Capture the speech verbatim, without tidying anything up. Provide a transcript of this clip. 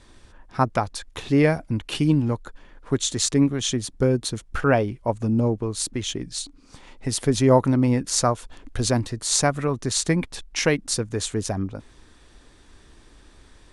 had that clear and keen look which distinguishes birds of prey of the noble species. His physiognomy itself presented several distinct traits of this resemblance.